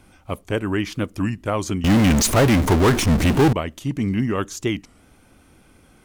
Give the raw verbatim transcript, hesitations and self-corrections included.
A federation of three thousand unions fighting for working people by keeping New York State